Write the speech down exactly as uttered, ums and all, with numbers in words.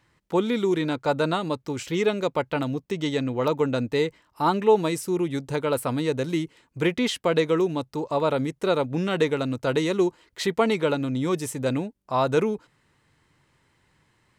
ಪೊಲ್ಲಿಲೂರಿನ ಕದನ ಮತ್ತು ಶ್ರೀರಂಗಪಟ್ಟಣ ಮುತ್ತಿಗೆಯನ್ನು ಒಳಗೊಂಡಂತೆ ಆಂಗ್ಲೋ ಮೈಸೂರು ಯುದ್ಧಗಳ ಸಮಯದಲ್ಲಿ ಬ್ರಿಟಿಷ್ ಪಡೆಗಳು ಮತ್ತು ಅವರ ಮಿತ್ರರ ಮುನ್ನಡೆಗಳನ್ನು ತಡೆಯಲು ಕ್ಷಿಪಣಿಗಳನ್ನು ನಿಯೋಜಿಸಿದನು, ಆದರೂ